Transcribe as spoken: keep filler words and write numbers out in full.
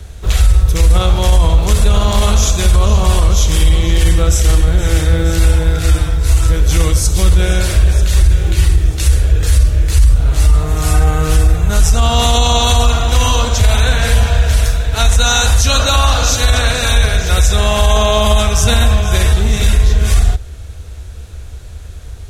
تو هوامو داشته باشی بسمه که جز خودت نزار نوکره ازت جدا شه، نزار زندگی